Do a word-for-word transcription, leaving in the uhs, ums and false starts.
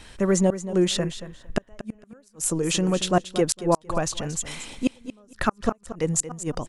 There is no solution, but that universal solution which life gives to all questions, yet most complex and insoluble.